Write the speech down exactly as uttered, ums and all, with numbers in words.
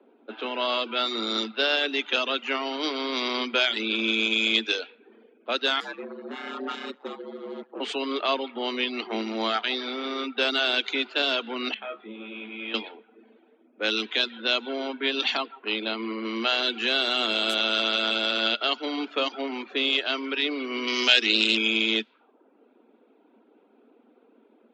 ترابا ذلك رجع بعيد قد علمنا ما تنقص الأرض منهم وعندنا كتاب حفيظ بل كذبوا بالحق لما جاءهم فهم في أمر مريج.